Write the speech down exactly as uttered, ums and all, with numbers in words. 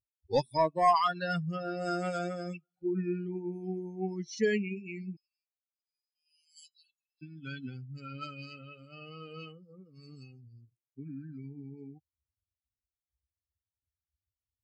وخضع لها كل شيء لها كل